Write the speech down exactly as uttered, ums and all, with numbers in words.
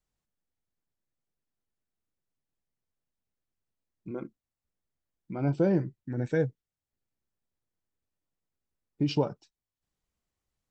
ما ما انا فاهم ما انا فاهم. مفيش وقت.